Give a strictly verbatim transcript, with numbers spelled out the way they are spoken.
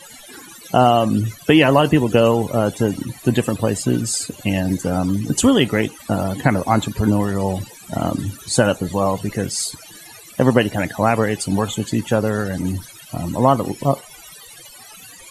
Um, but yeah, a lot of people go uh, to, to different places, and um, it's really a great uh, kind of entrepreneurial um, setup as well, because everybody kind of collaborates and works with each other, and um, a lot of